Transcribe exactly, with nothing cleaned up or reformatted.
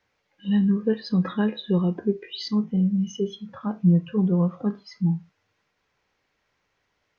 La nouvelle centrale sera plus puissante et nécessitera une tour de refroidissement.